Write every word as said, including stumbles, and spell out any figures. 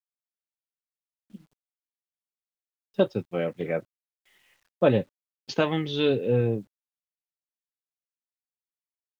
Está tudo bem, obrigado. Olha, estávamos a,